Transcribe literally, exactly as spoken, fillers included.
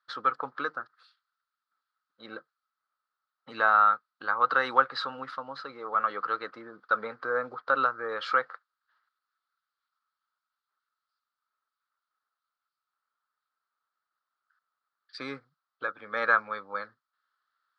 súper completa. Y, la, y la, las otras igual que son muy famosas, que bueno, yo creo que a ti también te deben gustar, las de Shrek. Sí, la primera es muy buena.